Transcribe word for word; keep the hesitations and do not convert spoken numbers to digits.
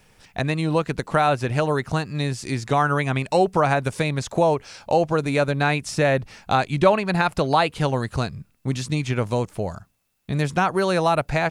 And then you look at the crowds that Hillary Clinton is is garnering. I mean, Oprah had the famous quote. Oprah the other night said, uh, you don't even have to like Hillary Clinton. We just need you to vote for her. And there's not really a lot of passion